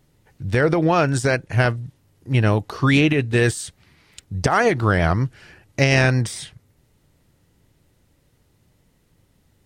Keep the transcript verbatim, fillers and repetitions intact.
they're the ones that have, you know, created this diagram, and